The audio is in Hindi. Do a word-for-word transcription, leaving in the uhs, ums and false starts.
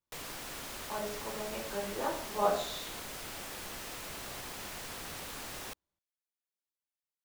और इसको मैंने कर लिया वॉश।